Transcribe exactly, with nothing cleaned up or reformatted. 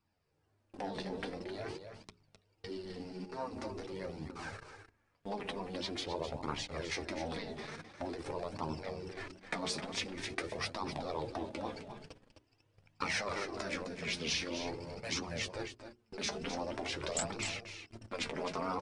Volta molto via, i non voldríem molta autonomia sense la democràcia. Això què vol dir? Vol dir fonamentalment que l'Estat significa acostar el poder al poble. Això garanteix una administració més honesta, més controlada pels ciutadans, ens permetrà